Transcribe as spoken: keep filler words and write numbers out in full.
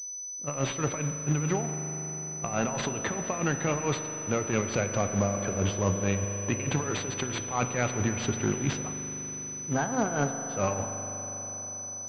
uh, certified individual, uh, and also the co-founder and co-host. Another thing I'm excited to talk about because I just love the name, the Introvert Sisters podcast with your sister Lisa. Nice. So